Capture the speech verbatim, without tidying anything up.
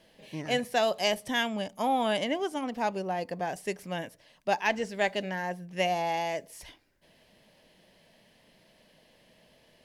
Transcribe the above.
Yeah. And so as time went on, and it was only probably like about six months, but I just recognized that